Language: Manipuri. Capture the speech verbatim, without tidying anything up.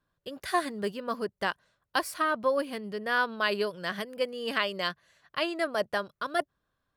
ꯏꯪꯊꯍꯟꯕꯒꯤ ꯃꯍꯨꯠꯇ ꯑꯁꯥꯕ ꯑꯣꯏꯍꯟꯗꯨꯅ ꯃꯥꯌꯣꯛꯅꯍꯟꯒꯅꯤ ꯍꯥꯏꯅ ꯑꯩꯅ ꯃꯇꯝ ꯑꯃꯠꯇ